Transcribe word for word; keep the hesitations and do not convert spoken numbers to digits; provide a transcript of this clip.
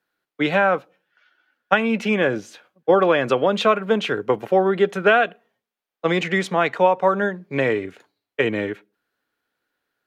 We have Tiny Tina's Borderlands, a one-shot adventure. But before we get to that, let me introduce my co-op partner, Nave. Hey, Nave.